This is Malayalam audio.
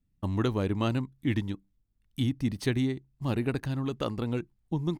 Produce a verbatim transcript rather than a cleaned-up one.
നമ്മുടെ വരുമാനം ഇടിഞ്ഞു, ഈ തിരിച്ചടിയെ മറികടക്കാനുള്ള തന്ത്രങ്ങൾ ഒന്നും